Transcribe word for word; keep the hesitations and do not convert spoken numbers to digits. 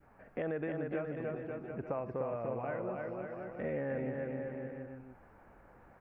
And it is adjustable. It's also uh, wireless, and